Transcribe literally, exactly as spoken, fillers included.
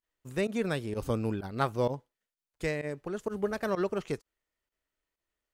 δεν γύρναγε η οθονούλα να δω και πολλές φορές μπορεί να κάνω ολόκληρο σκέτς.